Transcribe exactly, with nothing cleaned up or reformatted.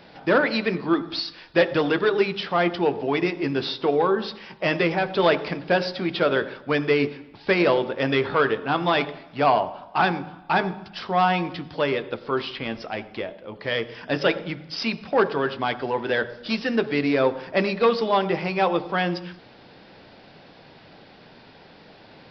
There are even groups that deliberately try to avoid it in the stores, and they have to like confess to each other when they failed and they heard it. And I'm like, y'all, I'm I'm trying to play it the first chance I get, okay? And it's like, you see poor George Michael over there. He's in the video, and he goes along to hang out with friends.